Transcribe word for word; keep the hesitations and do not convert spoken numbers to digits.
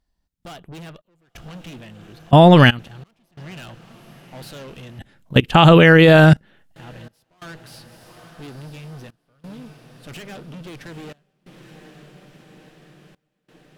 But we have over twenty venues all around town, not just in Reno, also in Lake Tahoe area, out in Sparks. We have new games in Fernley. So check out D J Trivia.